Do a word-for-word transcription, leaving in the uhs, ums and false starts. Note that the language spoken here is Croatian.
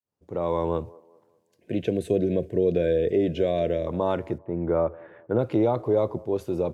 upravama, pričamo s odjelima prodaje, H R-a, marketinga, onak je jako, jako postoje zapravo